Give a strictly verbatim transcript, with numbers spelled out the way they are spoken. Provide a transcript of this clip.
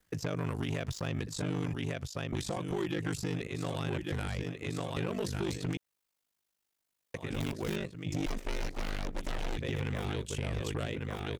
It's out on a rehab assignment it's soon. On a rehab assignment. We saw Corey Dickerson in the lineup tonight. In the lineup it almost feels to me like an elite fit. Giving him a real chance, right?